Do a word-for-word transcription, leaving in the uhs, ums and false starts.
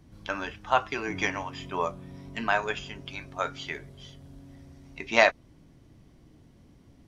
the most popular general store in my Western Theme Park series. If you have